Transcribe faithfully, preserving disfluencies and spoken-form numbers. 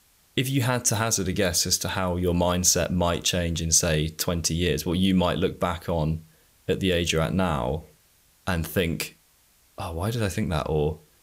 If you had to hazard a guess as to how your mindset might change in, say, twenty years, what you might look back on at the age you're at now and think, oh, why did I think that? Or